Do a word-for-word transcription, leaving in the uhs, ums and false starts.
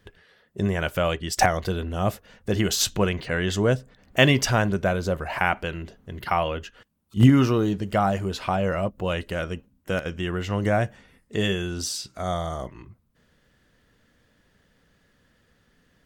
in the N F L, like he's talented enough that he was splitting carries with. Anytime that that has ever happened in college, usually the guy who is higher up, like uh, the, the the original guy, is um,